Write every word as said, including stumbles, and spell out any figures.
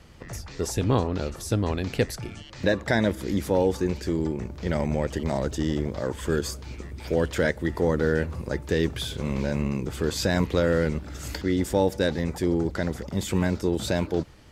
The Simone of Simone and Kipski. That kind of evolved into, you know, more technology. Our first four-track recorder, like tapes, and then the first sampler, and we evolved that into kind of instrumental sample.